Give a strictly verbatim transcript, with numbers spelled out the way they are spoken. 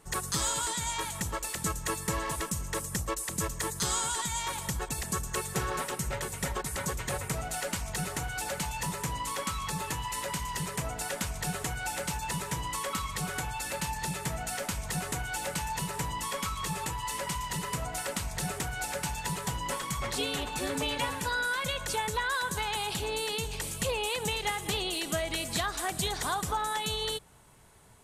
जेठ मेरा कार चलावे है, हे मेरा देवर जहाज हवाई।